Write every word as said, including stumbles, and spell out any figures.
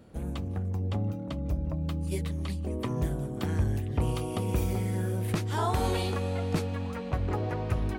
You don't even know how to live. Hold me,